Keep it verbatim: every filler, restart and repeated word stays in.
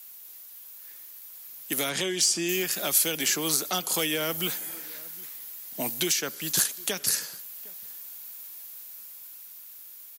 Il va réussir à faire des choses incroyables en deux chapitres, quatre